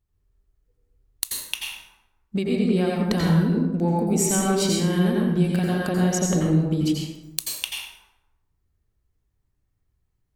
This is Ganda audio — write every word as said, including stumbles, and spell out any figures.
bibiri byakutaano bw'okubisaamu kinaana byenkanankana asatu mu bbiri.